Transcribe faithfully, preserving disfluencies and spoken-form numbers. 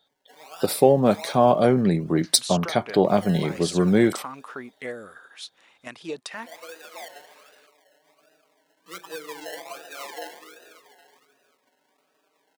The former car-only route on Capitol Avenue was removed. Concrete errors, and he attacked.